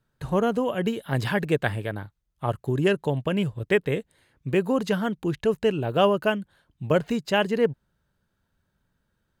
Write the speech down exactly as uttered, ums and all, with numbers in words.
ᱦᱚᱨᱟ ᱫᱚ ᱟᱹᱰᱤ ᱟᱡᱷᱟᱴ ᱜᱮ ᱛᱟᱦᱮᱸ ᱠᱟᱱᱟ, ᱟᱨ ᱠᱩᱨᱤᱭᱟᱨ ᱠᱳᱢᱯᱟᱱᱤ ᱦᱚᱛᱮᱛᱮ ᱵᱮᱜᱚᱨ ᱡᱟᱦᱟᱱ ᱯᱩᱥᱴᱟᱹᱣ ᱛᱮ ᱞᱟᱜᱟᱣ ᱟᱠᱟᱱ ᱵᱟᱹᱲᱛᱤ ᱪᱟᱨᱡᱽ ᱨᱮ